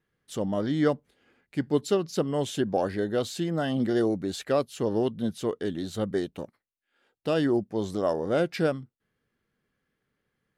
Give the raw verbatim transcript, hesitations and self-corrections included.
so Marijo, ki pod srcem nosi Božjega sina in gre obiskat sorodnico Elizabeto. Ta ji v pozdrav reče: